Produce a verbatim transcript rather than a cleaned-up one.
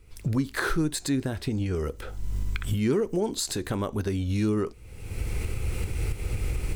We could do that in Europe. Europe wants to come up with a Europe